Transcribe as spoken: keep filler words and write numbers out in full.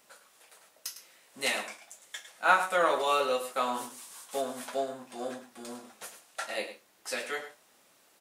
Now, after a while of going boom, boom, boom, boom, et cetera,